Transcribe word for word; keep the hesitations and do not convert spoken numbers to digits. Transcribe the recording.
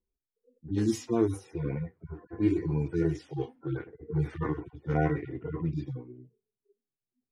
Bellissima lezione per capire come usare i software e come farlo funzionare per i propri bisogni.